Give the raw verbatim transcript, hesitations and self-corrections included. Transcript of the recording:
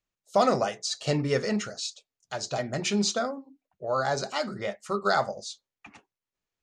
Phonolites can be of interest as dimension stone or as aggregate for gravels.